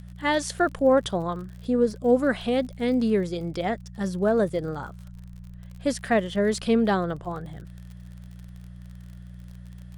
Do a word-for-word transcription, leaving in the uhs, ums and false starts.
As for poor Tom, he was over head and ears in debt as well as in love. His creditors came down upon him.